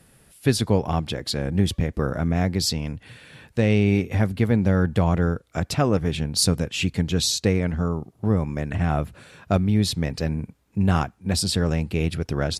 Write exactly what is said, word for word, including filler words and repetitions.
physical objects, a newspaper, a magazine. They have given their daughter a television so that she can just stay in her room and have amusement and not necessarily engage with the rest